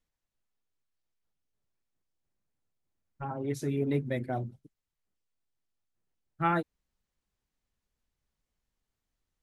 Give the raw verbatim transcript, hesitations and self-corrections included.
हाँ, ये सही, यूनिक बैकग्राउंड। हाँ।